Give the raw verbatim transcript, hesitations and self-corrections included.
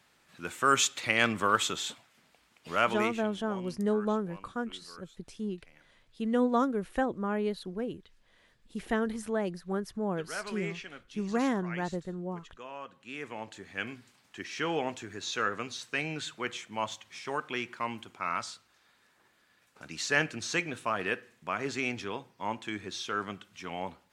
the first ten verses. Revelation Jean Valjean was no longer conscious of fatigue. He no longer felt Marius' weight. He found his legs once more of steel. He ran Christ, rather than walked. Which God gave unto him to show unto his servants things which must shortly come to pass. And he sent and signified it by his angel unto his servant John,